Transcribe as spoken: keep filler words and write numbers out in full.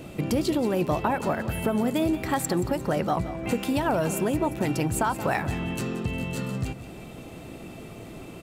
Digital label artwork from within Custom Quick Label, the Chiaros label printing software.